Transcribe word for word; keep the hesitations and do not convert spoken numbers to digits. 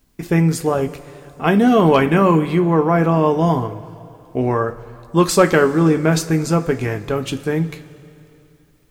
Things like, "I know, I know, you were right all along," or "Looks like I really messed things up again, don't you think?"